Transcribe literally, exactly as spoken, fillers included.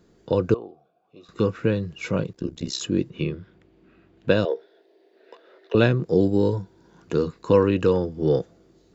Although his girlfriend tried to dissuade him, Bell climbed over the corridor wall.